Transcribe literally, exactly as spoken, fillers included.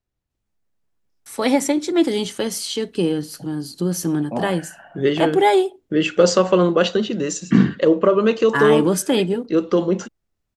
Foi recentemente, a gente foi assistir o quê? Umas umas duas semanas Ó, atrás? É por vejo, aí. vejo o pessoal falando bastante desses. É, o problema é que eu Ah, eu tô, gostei, viu? eu tô muito